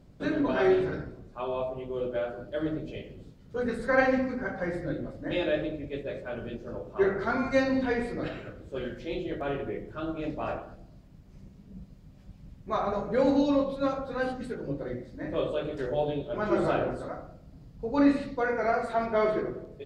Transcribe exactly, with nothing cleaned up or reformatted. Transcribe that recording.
全部配慮されています。How often you go to the bathroom, everything changes. それで疲れにくい体質になりますね。And I think you get that kind of internal power. 還元体質になっている。So you're changing your body to be a 還元 body. まああの両方の綱綱引きしてると思ったらいいですね。So it's like if you're holding on two sides. ここに引っ張れたらさんかい押せる。